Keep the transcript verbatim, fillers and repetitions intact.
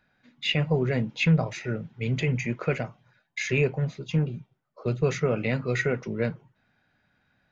先后任青岛市民政局科长、实业公司经理、合作社联合社主任。